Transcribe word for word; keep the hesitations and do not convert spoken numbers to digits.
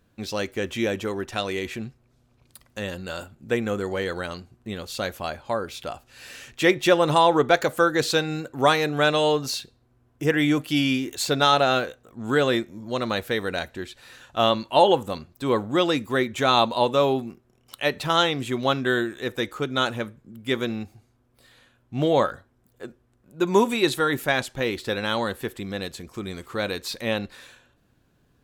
It's like uh, G I. Joe Retaliation. And uh, they know their way around, you know, sci-fi horror stuff. Jake Gyllenhaal, Rebecca Ferguson, Ryan Reynolds, Hiroyuki Sanada, really one of my favorite actors. Um, all of them do a really great job, although at times you wonder if they could not have given more. The movie is very fast-paced at an hour and fifty minutes, including the credits, and